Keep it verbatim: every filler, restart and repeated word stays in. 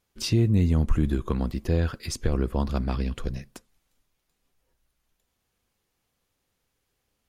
Thiers, n'ayant plus de commanditaire, espère le vendre à Marie-Antoinette.